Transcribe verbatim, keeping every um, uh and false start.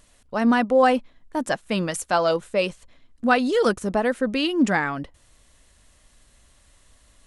Why, my boy, that's a famous fellow, faith. Why, you look the better for being drowned.